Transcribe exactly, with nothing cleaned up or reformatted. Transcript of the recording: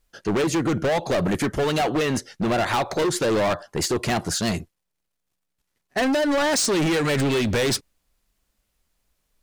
The Rays are a good ball club, and if you're pulling out wins, no matter how close they are, they still count the same. And then lastly here in Major League Baseball,